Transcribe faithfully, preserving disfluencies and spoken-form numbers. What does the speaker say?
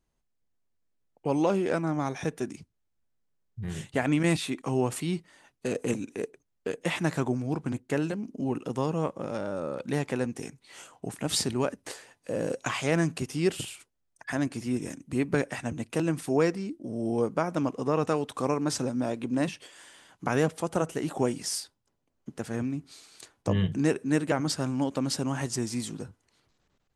والله انا مع الحتة دي. مم. يعني ماشي، هو في آه، ال... آه، احنا كجمهور بنتكلم، والإدارة آه، ليها كلام تاني. وفي نفس الوقت آه، احيانا كتير احيانا كتير يعني بيبقى احنا بنتكلم في وادي، وبعد ما الإدارة تاخد قرار مثلا ما يعجبناش، بعدها بفترة تلاقيه كويس. انت فاهمني؟ طب مم. نر... نرجع مثلا لنقطة، مثلا واحد زي زيزو ده.